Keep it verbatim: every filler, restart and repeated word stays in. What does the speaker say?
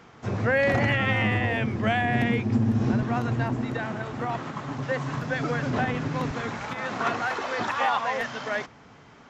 Trim brakes and a rather nasty downhill drop. This is the bit where it's painful, so excuse my language. Gently hit the brake.